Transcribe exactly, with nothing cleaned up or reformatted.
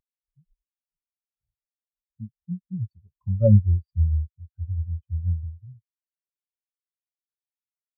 좀 튼튼해지고 건강해질 수 있는 좀 자세가 좀 존재한다고 생각해요.